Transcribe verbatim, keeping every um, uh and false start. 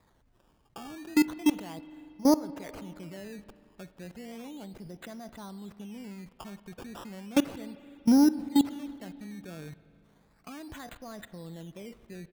Undergraduate, more objection to those adhering to the Jamaat Muslimin's constitutional mission moves into the second day. I'm Pat Whitehorn, and this is